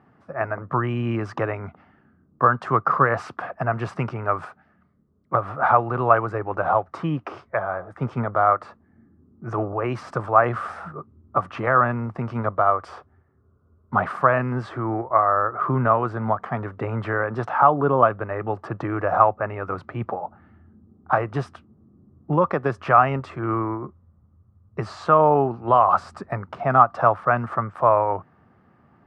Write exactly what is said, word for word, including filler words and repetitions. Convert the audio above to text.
and then brie is getting burnt to a crisp. And I'm just thinking of of how little I was able to help Teak, uh, thinking about the waste of life of Jaren, thinking about my friends who are, who knows in what kind of danger, and just how little I've been able to do to help any of those people. I just look at this giant who is so lost and cannot tell friend from foe,